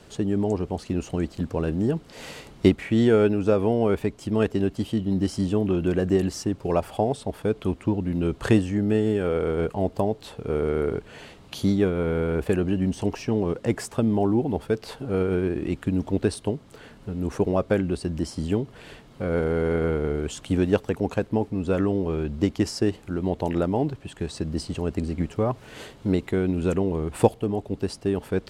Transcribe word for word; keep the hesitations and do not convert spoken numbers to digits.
Enseignements, je pense qu'ils nous seront utiles pour l'avenir. Et puis euh, nous avons effectivement été notifiés d'une décision de, de l'A D L C pour la France, en fait, autour d'une présumée euh, entente euh, qui euh, fait l'objet d'une sanction euh, extrêmement lourde, en fait, euh, et que nous contestons. Nous ferons appel de cette décision, euh, ce qui veut dire très concrètement que nous allons euh, décaisser le montant de l'amende, puisque cette décision est exécutoire, mais que nous allons euh, fortement contester en fait,